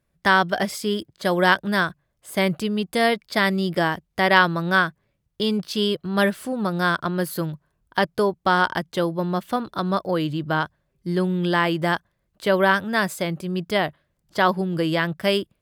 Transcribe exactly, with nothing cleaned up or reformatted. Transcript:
ꯇꯥꯕ ꯑꯁꯤ ꯆꯥꯎꯔꯥꯛꯅ ꯁꯦꯟꯇꯤꯃꯤꯇꯔ ꯆꯅꯤꯒ ꯇꯔꯥꯃꯉꯥ ꯏꯟꯆꯤ ꯃꯔꯐꯨꯃꯉꯥ ꯑꯃꯁꯨꯡ ꯑꯇꯣꯞꯄ ꯑꯆꯧꯕ ꯃꯐꯝ ꯑꯃ ꯑꯣꯏꯔꯤꯕ ꯂꯨꯡ ꯂꯥꯏꯗ ꯆꯥꯎꯔꯥꯛꯅ ꯁꯦꯟꯇꯤꯃꯤꯇꯔ ꯆꯍꯨꯝꯒ ꯌꯥꯡꯈꯩ